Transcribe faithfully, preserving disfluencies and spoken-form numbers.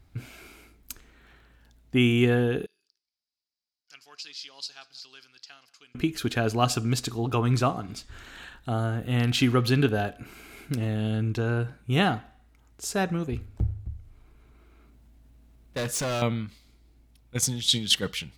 The uh, unfortunately, she also happens to live in the town of Twin Peaks, which has lots of mystical goings-ons, uh, and she rubs into that. And uh, yeah, it's a sad movie. That's um, that's an interesting description.